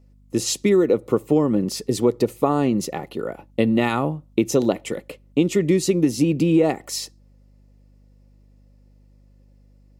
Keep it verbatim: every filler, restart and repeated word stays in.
The spirit of performance is what defines Acura, and now it's electric. Introducing the Z D X.